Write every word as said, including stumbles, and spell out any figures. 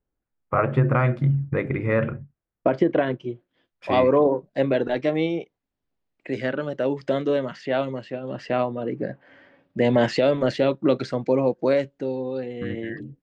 Parche tranqui, de Criger. Parche tranqui. Ah, Sí. bro, en verdad que a mí Chris R me está gustando demasiado, demasiado, demasiado, marica. Demasiado, demasiado lo que son polos opuestos. eh, Ujú.